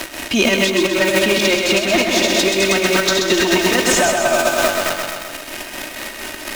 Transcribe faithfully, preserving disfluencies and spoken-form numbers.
P M student verification, student twenty-first to the twenty-fifth, so